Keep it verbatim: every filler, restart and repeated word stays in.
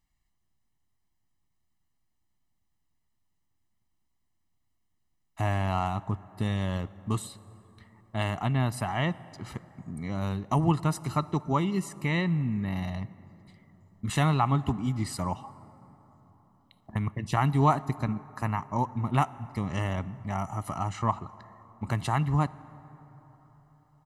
آه كنت آه بص، آه انا ساعات ف- آه اول تاسك خدته كويس كان آه مش انا اللي عملته بايدي الصراحه. يعني ما كانش عندي وقت، كان كان ع- أو- م- لا كان- آه هف- هشرح لك. ما كانش عندي وقت.